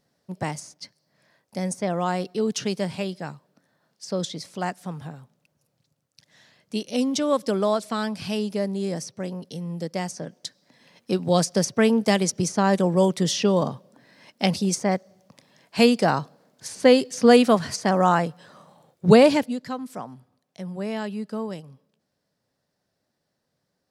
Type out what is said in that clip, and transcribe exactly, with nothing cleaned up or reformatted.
best. Then Sarai ill-treated Hagar, so she fled from her. The angel of the Lord found Hagar near a spring in the desert. It was the spring that is beside the road to Shur. And he said, Hagar, slave of Sarai, where have you come from, and where are you going?